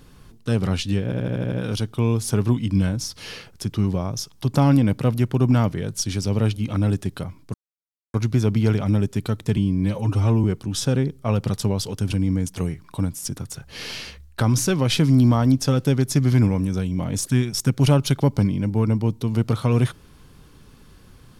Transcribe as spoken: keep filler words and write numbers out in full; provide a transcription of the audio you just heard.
té vraždě řekl serveru iDnes, cituju vás, totálně nepravděpodobná věc, že zavraždí analytika. Proč by zabíjeli analytika, který neodhaluje průsery, ale pracoval s otevřenými zdroji? Konec citace. Kam se vaše vnímání celé té věci vyvinulo, mě zajímá. Jestli jste pořád překvapený, nebo, nebo to vyprchalo rychle?